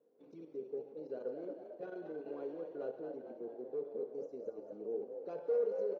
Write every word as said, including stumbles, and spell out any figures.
victime des conflits armés dans le moyen plateau de Kibokoto et ses environs. quatorze